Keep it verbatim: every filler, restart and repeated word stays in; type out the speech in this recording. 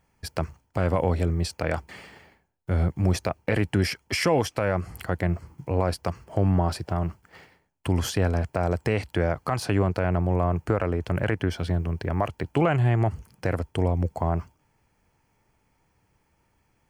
päiväohjelmista ja ö, muista erityisshowsta ja kaikenlaista hommaa sitä on tullut siellä ja täällä tehtyä. Kanssajuontajana mulla on Pyöräliiton erityisasiantuntija Martti Tulenheimo. Tervetuloa mukaan.